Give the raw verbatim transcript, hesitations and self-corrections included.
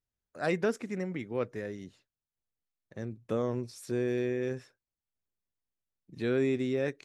Hay dos que tienen bigote ahí. Entonces, yo diría